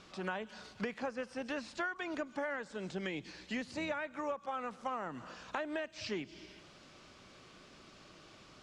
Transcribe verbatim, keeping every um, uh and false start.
tonight because it's a disturbing comparison to me. You see, I grew up on a farm. I met sheep.